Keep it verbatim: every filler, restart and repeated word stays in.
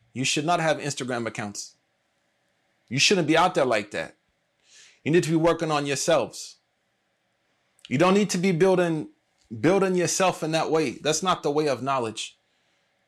You should not have Instagram accounts. You shouldn't be out there like that. You need to be working on yourselves. You don't need to be building, building yourself in that way. That's not the way of knowledge.